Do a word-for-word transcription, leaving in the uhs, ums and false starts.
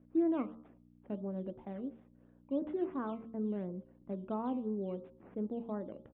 "Fear not," said one of the parents. "Go to your house and learn that God rewards simple-hearted."